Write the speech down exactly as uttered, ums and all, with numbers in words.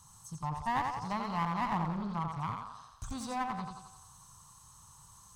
Type en fait, l'année dernière, en deux mille vingt et un, plusieurs des